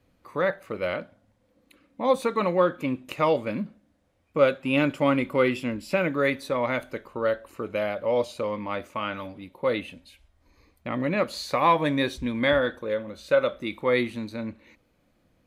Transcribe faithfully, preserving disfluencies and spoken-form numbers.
correct for that. I'm also going to work in Kelvin, but the Antoine equation is centigrade, so I'll have to correct for that also in my final equations. Now I'm going to end up solving this numerically. I'm going to set up the equations, and